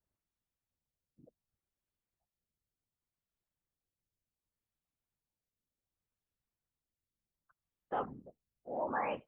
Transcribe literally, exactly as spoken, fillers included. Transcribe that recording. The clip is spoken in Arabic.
طب ومعاك